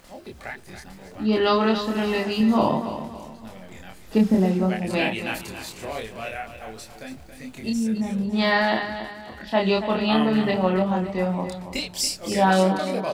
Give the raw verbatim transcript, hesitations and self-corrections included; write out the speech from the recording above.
Y el ogro solo le dijo que se la iba a comer. Y la niña salió corriendo y dejó los anteojos tirados